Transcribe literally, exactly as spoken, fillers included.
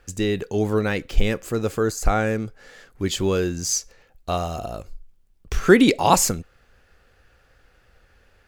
did overnight camp for the first time, which was uh, pretty awesome.